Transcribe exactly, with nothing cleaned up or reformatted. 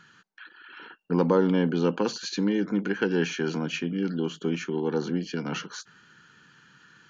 Глобальная безопасность имеет непреходящее значение для устойчивого развития наших стран.